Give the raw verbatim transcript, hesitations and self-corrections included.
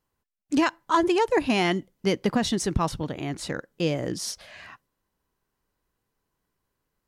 Yeah. On the other hand, the, the question that's impossible to answer is,